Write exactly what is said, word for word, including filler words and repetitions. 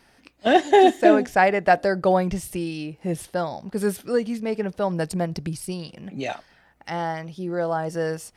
Just so excited that they're going to see his film because it's like he's making a film that's meant to be seen. Yeah. And he realizes